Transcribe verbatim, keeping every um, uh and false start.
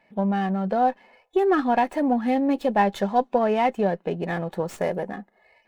و معنادار یه مهارت مهمه که بچه‌ها باید یاد بگیرن و توسعه بدن.